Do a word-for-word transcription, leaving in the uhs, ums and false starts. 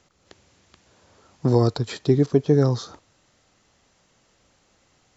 влад а четыре потерялся